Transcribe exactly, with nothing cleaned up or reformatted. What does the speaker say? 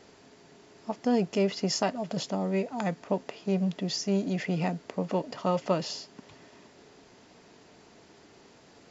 After he gave his side of the story, I probed him to see if he had provoked her first.